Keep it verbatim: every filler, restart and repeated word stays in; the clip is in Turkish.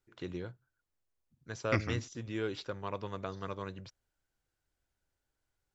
geliyor. Hı Mesela hı. Messi diyor işte Maradona, ben Maradona gibi